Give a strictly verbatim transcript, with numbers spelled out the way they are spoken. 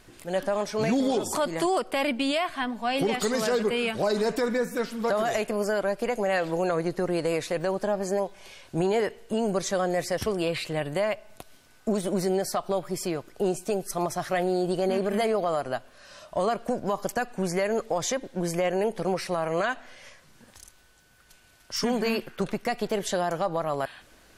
Менә тагын шуны кыту тәрбия һәм гаилә шулай. Гаилә тәрбиясе шунда кирәк. Әйтеп узарга кирәк. Менә бүген аудиториядә яшьләрдә утыра безнең. Мине иң борчыган нәрсә шул яшьләрдә үз-үзеңне саклау хисе юк. Инстинкт самосохранение дигән әйбер дә юк аларда. Алар күп вакытта күзләрен ачып, үзләренең тормышларына шундый тупикка китереп чыгарырга баралар.